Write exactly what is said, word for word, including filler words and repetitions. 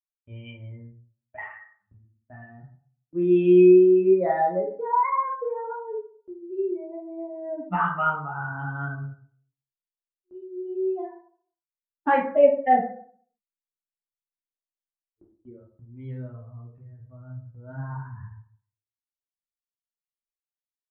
And five. We are the champions. Yeah. Bam, bam, bam. Yeah. Ay, Pepe. Dios mío, qué pasa.